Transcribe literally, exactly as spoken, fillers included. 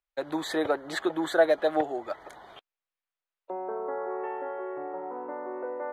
दूसरे का, जिसको दूसरा कहते हैं वो होगा।